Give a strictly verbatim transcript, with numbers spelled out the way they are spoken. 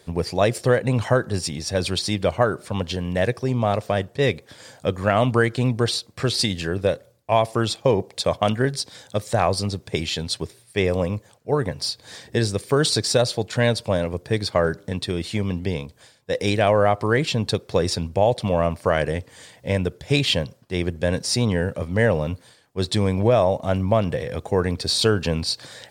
with life-threatening heart disease has received a heart from a genetically modified pig, a groundbreaking br- procedure that offers hope to hundreds of thousands of patients with failing organs. It is the first successful transplant of a pig's heart into a human being. The eight-hour operation took place in Baltimore on Friday, and the patient, David Bennett Senior of Maryland, was doing well on Monday, according to surgeons